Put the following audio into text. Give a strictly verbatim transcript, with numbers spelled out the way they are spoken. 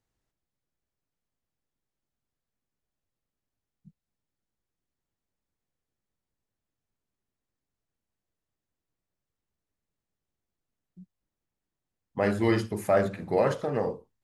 Mas hoje tu faz o que gosta ou não?